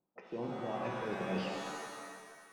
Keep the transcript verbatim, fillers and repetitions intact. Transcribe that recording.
Aktion war erfolgreich.